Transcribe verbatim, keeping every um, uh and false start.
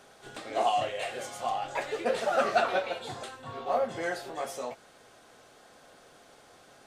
Oh yeah, this is hot. I'm embarrassed for myself.